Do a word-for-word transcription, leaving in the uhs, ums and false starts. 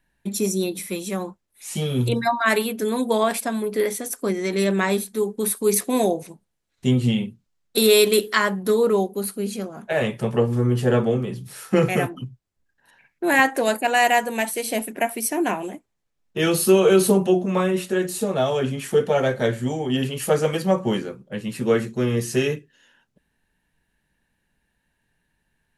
Lentezinha de feijão. E Sim, meu marido não gosta muito dessas coisas. Ele é mais do cuscuz com ovo. entendi. E ele adorou o cuscuz de lá. É, então provavelmente era bom mesmo. Era bom. Não é à toa que ela era do MasterChef profissional, né? Eu sou, eu sou um pouco mais tradicional. A gente foi para Aracaju e a gente faz a mesma coisa. A gente gosta de conhecer